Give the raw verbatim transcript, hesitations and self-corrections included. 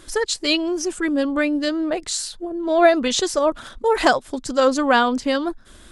such things if remembering them makes one more ambitious or more helpful to those around him.